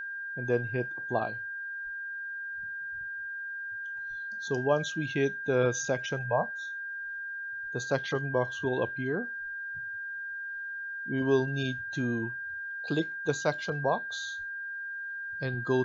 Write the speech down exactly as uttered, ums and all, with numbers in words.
and then hit apply. So once we hit the section box, the section box will appear. We will need to click the section box and go